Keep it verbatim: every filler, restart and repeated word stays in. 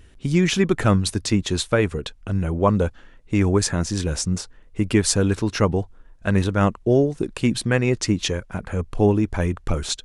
He usually becomes the teacher's favourite, and no wonder. He always has his lessons, he gives her little trouble, and is about all that keeps many a teacher at her poorly paid post.